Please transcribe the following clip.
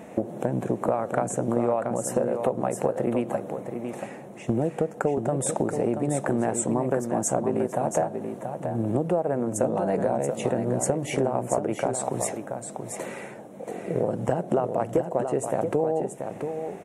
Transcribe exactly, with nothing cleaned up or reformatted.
Pentru că acasă nu e o atmosferă tocmai potrivită. Și noi tot căutăm scuze. Ei bine, când ne asumăm responsabilitatea, nu doar renunțăm la negare, ci renunțăm și la a fabrica scuze. Dat la pachet cu acestea două,